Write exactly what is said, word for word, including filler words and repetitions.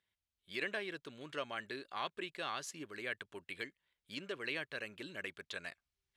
இரண்டாயிரத்து மூன்றாம் ஆண்டு ஆப்பிரிக்க ஆசிய விளையாட்டுப் போட்டிகள் இந்த விளையாட்டரங்கில் நடைபெற்றன.